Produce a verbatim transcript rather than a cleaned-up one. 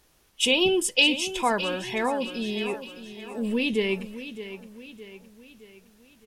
James H. Tarver, Harold E. Weidig,